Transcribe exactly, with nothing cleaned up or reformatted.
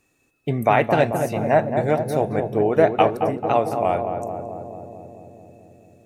Im weiteren Sinne gehört zur Methode auch die Auswahl.